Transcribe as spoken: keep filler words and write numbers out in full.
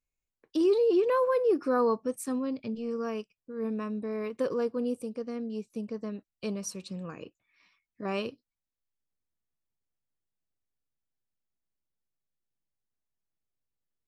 You you know when you grow up with someone and you like remember that like when you think of them, you think of them in a certain light, right?